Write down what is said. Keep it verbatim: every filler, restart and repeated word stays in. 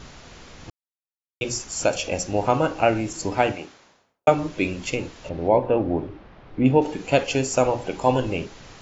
Names such as Muhammad Arif Suhaimi, Thum Ping Cheng, and Walter Woon, we hope to capture some of the common names